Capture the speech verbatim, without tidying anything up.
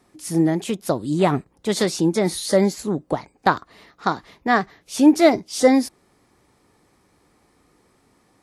只能去走一样，就是行政申诉管道。好，那行政申